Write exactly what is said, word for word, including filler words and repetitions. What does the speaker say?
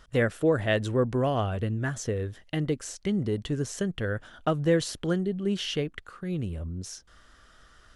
Their foreheads were broad and massive, and extended to the center of their splendidly shaped craniums.